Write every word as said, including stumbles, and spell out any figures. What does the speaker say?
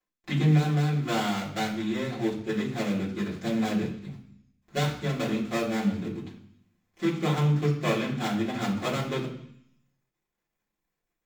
دیگه من و بقیه حوصله تولد گرفتن نداشتیم. وقتی هم برای این کار نمونده بود. فکر رو همونطور سالم تحویل همکارم دادم.